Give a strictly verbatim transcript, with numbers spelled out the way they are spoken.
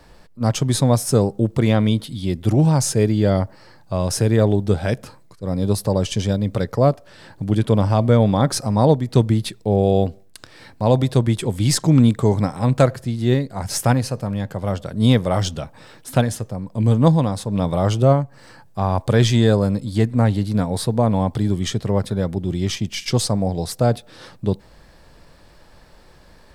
Na čo by som vás chcel upriamiť, je druhá séria uh, seriálu The Hat, ktorá nedostala ešte žiadny preklad. Bude to na há bé ó Max a malo by to byť o, malo by to byť o výskumníkoch na Antarktíde a stane sa tam nejaká vražda. Nie vražda. Stane sa tam mnohonásobná vražda a prežije len jedna jediná osoba, no a prídu vyšetrovatelia a budú riešiť, čo sa mohlo stať. Do